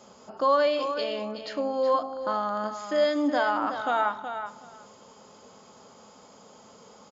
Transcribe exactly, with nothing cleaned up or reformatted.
going to uh, send her